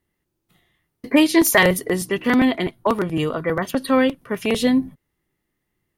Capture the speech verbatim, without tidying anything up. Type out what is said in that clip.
The patient's status is determined an overview of their respiratory, perfusion,